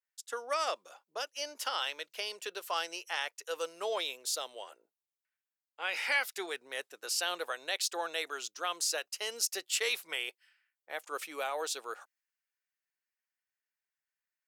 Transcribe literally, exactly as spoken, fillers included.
to rub, but in time it came to define the act of annoying someone. I have to admit that the sound of our next-door neighbor's drum set tends to chafe me after a few hours of rehearsal.